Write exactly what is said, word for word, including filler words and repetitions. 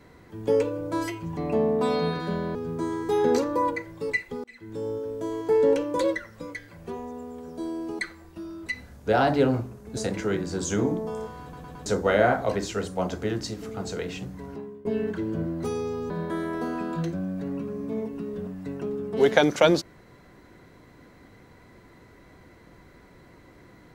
The ideal sanctuary is a zoo. It's aware of its responsibility for conservation. We can trans